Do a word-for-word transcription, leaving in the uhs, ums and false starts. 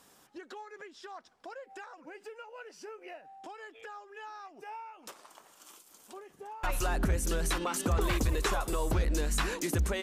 You're going to be shot! Put it down! We do not want to shoot you! Put it down now! Put it down! Put it down! I fly Christmas, a mascot leaving the trap, no witness. Used to pray.